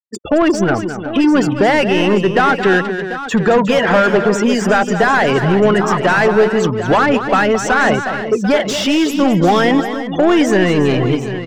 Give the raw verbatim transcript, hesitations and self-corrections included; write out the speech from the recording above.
poison him. He was begging the doctor to go get her because he's about to die, and he wanted to die with his wife by his side. But yet she's the one poisoning him.